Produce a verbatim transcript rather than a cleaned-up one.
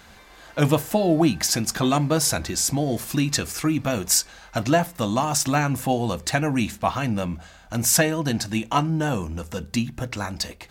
Over four weeks since Columbus and his small fleet of three boats had left the last landfall of Tenerife behind them and sailed into the unknown of the deep Atlantic.